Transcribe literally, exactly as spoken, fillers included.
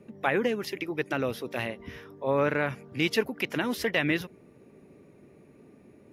biodiversity को कितना loss होता है और नेचर को कितना उससे डैमेज